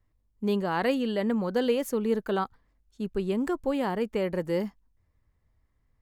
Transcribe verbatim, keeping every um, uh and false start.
நீங்க அறை இல்லன்னு முதல்லயே சொல்லிருக்கலாம். இப்ப எங்க போய் அறை தேடுறது?